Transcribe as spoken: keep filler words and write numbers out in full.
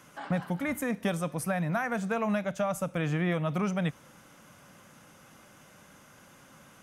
Med poklici, kjer zaposleni največ delovnega časa preživijo na družbenih